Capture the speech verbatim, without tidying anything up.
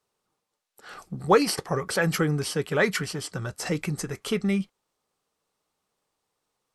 Waste products entering the circulatory system are taken to the kidney,